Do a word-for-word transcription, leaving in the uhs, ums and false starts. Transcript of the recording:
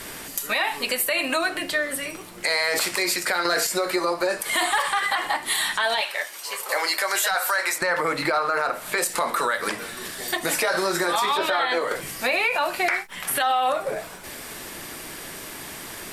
Yeah, you can stay new with the jersey. And she thinks she's kind of like Snooki a little bit. I like her. She's cool. And when you come inside Frankie's neighborhood, you gotta learn how to fist pump correctly. Miss Catalina's gonna teach oh, us man. how to do it. Me? Okay. So